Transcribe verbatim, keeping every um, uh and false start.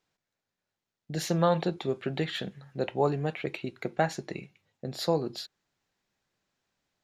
This amounted to a prediction that volumetric heat capacity in solids